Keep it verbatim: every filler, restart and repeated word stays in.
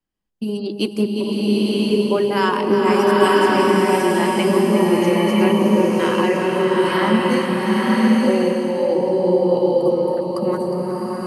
Y, y tipo, tipo la, la estancia en la universidad tengo como que buscar como una algo de antes o, o, o, o, ¿cómo?